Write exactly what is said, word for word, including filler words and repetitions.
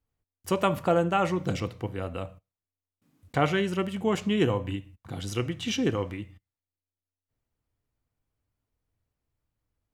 Co tam w kalendarzu też odpowiada. Każe jej zrobić głośniej, robi. Każe zrobić ciszej, robi.